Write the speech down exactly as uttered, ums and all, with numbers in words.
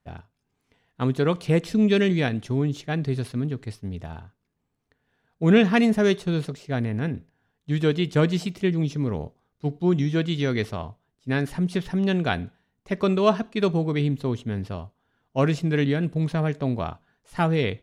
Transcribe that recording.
아무쪼록 재충전을 위한 좋은 시간 되셨으면 좋겠습니다. 오늘 한인사회 초대석 시간에는 뉴저지 저지시티를 중심으로 북부 뉴저지 지역에서 지난 삼십삼 년간 태권도와 합기도 보급에 힘써오시면서 어르신들을 위한 봉사활동과 사회에